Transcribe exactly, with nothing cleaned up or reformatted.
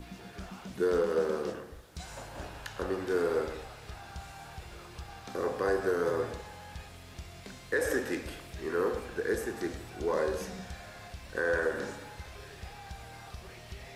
the, I mean the, uh, by the aesthetic, you know, the aesthetic wise, and